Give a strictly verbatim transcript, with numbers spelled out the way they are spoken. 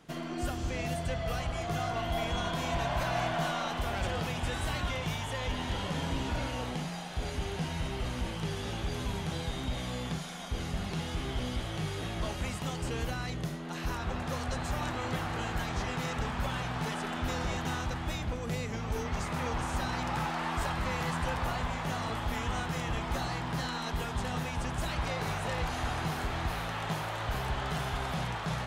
Something is to blame, you know I feel I'm in a game now. Don't tell me to take it easy. Oh please not today, I haven't got the time or inclination in the rain. There's a million other people here who all just feel the same. Something is to blame, you know I feel I'm in a game now. Don't tell me to take it easy.